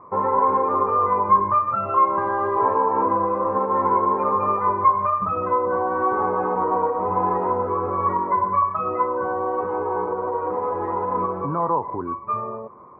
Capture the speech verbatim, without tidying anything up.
Norocul.